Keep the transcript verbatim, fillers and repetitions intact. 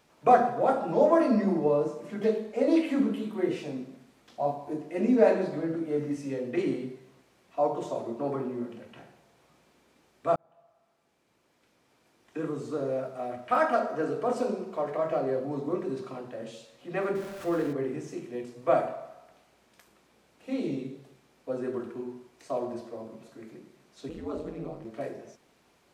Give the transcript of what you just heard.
But what nobody knew was, if you take any cubic equation of with any values given to A, B, C and D, how to solve it. Nobody knew at that time. But there was a, a Tata, there's a person called Tartaglia who was going to this contest. He never told anybody his secrets, but he was able to solve these problems quickly. So he was winning all the prizes.